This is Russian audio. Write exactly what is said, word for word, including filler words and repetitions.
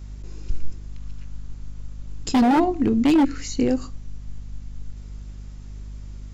кино люби их всех